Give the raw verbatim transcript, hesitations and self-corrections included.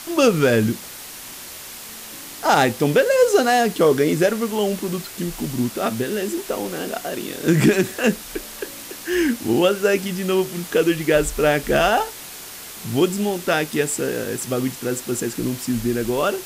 velho. Ah, então beleza, né? Aqui, ó, ganhei zero vírgula um produto químico bruto. Ah, beleza então, né, galerinha? Vou passar aqui de novo o purificador de gases pra cá. Vou desmontar aqui essa, esse bagulho de trás espaciais que eu não preciso dele agora.